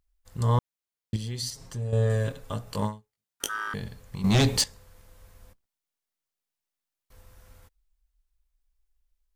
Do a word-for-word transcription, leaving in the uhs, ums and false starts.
Non, juste... Euh, attends une minute.